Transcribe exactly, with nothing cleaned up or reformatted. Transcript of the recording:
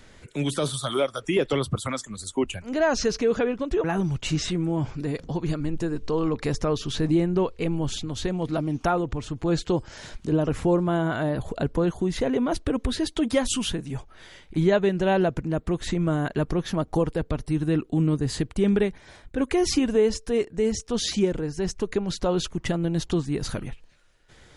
Un gustazo saludarte a ti y a todas las personas que nos escuchan. Gracias, querido Javier. Contigo he hablado muchísimo de, obviamente, de todo lo que ha estado sucediendo. Hemos, nos hemos lamentado, por supuesto, de la reforma eh, al Poder Judicial y demás, pero pues esto ya sucedió. Y ya vendrá la, la próxima, la próxima corte a partir del uno de septiembre. Pero ¿qué decir de este, de estos cierres, de esto que hemos estado escuchando en estos días, Javier?